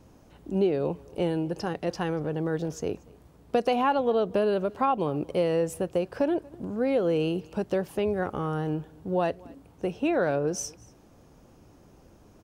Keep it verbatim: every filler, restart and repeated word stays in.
new in the time, a time of an emergency. But they had a little bit of a problem, is that they couldn't really put their finger on what the heroes